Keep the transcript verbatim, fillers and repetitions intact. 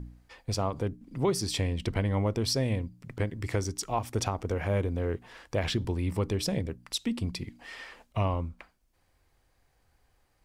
It's how their voices change depending on what they're saying, because it's off the top of their head and they're they actually believe what they're saying. They're speaking to you. Um,